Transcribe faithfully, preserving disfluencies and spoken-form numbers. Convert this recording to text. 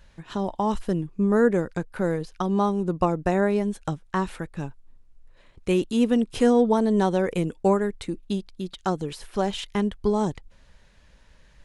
how often murder occurs among the barbarians of Africa. They even kill one another in order to eat each other's flesh and blood.